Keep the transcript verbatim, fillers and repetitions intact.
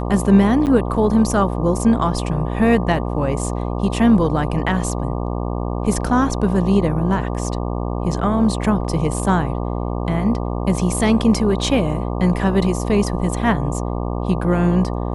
As the man who had called himself Wilson Ostrom heard that voice, he trembled like an aspen. His clasp of Alida relaxed. His arms dropped to his side, and, as he sank into a chair and covered his face with his hands, he groaned,